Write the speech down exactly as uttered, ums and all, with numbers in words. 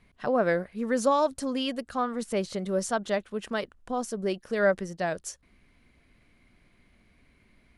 However, he resolved to lead the conversation to a subject which might possibly clear up his doubts.